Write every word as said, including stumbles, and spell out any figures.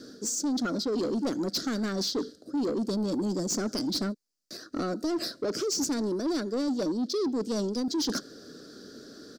现场的时候有一两个刹那是会有一点点那个小感伤。呃，但是我看是想你们两个要演绎这部电影，应该就是